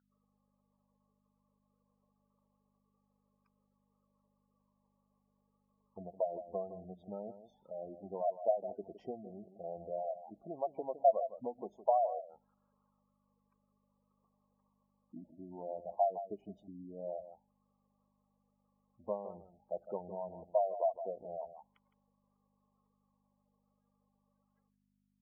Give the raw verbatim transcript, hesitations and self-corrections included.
From the fire burning this night, uh, you can go outside and look at the chimney, and uh, you pretty much almost have a smokeless fire due to uh, the high efficiency uh, burn that's going on in the firebox right now.